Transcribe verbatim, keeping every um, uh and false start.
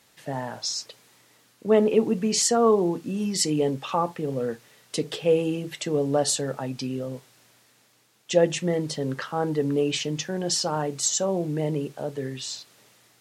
fast, when it would be so easy and popular to cave to a lesser ideal. Judgment and condemnation turn aside so many others.